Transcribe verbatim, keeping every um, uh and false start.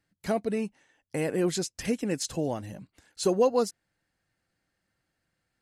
company, and it was just taking its toll on him. So what was